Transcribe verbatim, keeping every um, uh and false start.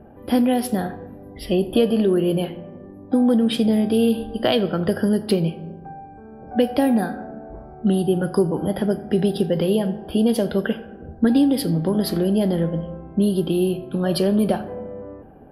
धनराजना साहित्य लोरेने नुंगबु नुंसिनरदि इकाइबग अमता खंगलक्ट्रेने बेक्टरना मीदे मकुबोकना थबक पिबिखिबदे याम थीना चाउथोक्रे मनिमनसु मबोकनसु लोइन यानरबनि मीगिदि नुंगाइजरमनिदा